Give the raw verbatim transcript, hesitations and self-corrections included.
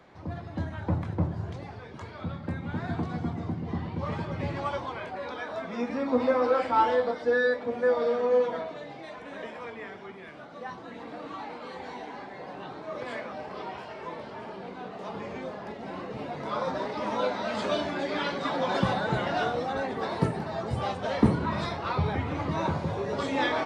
वीर जी खुले हो जाओ, सारे बच्चे खुले हो जाओ।